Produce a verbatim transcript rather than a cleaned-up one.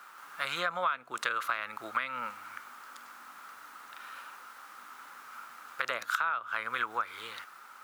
ไอ้เหี้ยเมื่อวานกูเจอแฟนกูแม่งไปแดกข้าวใครก็ไม่รู้ไอ้เหี้ย